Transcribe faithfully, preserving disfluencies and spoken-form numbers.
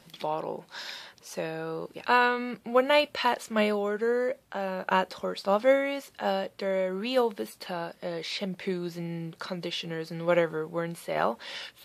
bottle. So yeah. Um, when I passed my order uh, at Horse Lovers, uh, the Real Vista uh, shampoos and conditioners and whatever were on sale.